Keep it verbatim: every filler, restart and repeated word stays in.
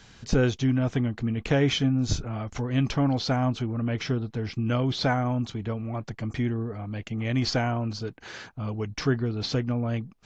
It says do nothing on communications. Uh, for internal sounds, we want to make sure that there's no sounds. We don't want the computer uh, making any sounds that uh, would trigger the signal link.